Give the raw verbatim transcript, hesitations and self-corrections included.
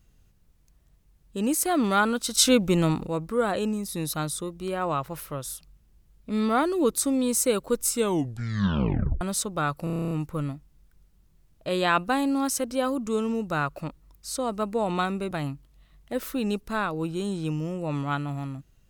Yɛnni sɛ mmara no kyekyere binom wɔ bere a ɛnni nsunsuansoɔ biara wɔ afoforo so. Mmara no wɔ tumi sɛ ɛkɔtia obi ano so baako mpo no. Ɛyɛ aban no asɛde ahodoɔ no mu baako sɛ ɔbɛbɔ ɔman bɛban afiri nnipa a wɔyɛ nyiyimu wɔ mmara no ho no.